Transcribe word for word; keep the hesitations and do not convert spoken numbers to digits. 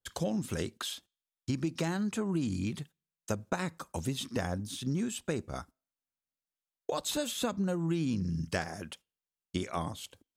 cornflakes, he began to read the back of his dad's newspaper. "What's a submarine, Dad?" he asked.